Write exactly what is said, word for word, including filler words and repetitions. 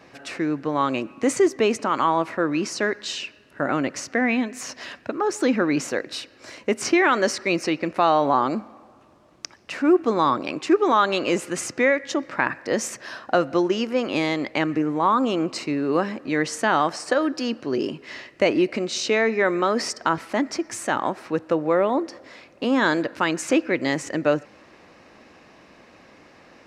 true belonging. This is based on all of her research, her own experience, but mostly her research. It's here on the screen so you can follow along. True belonging. True belonging is the spiritual practice of believing in and belonging to yourself so deeply that you can share your most authentic self with the world and find sacredness in both